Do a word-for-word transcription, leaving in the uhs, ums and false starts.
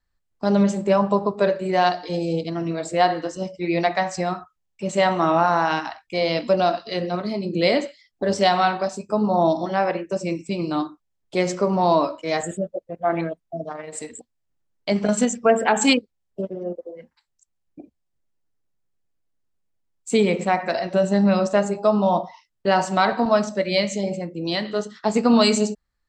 cuando me sentía un poco perdida eh, en la universidad. Entonces escribí una canción que se llamaba, que bueno, el nombre es en inglés, pero se llama algo así como Un laberinto sin fin, ¿no? Que es como que así se siente en la universidad a veces. Entonces, pues así, eh, sí, exacto. Entonces me gusta así como plasmar como experiencias y sentimientos, así como dices.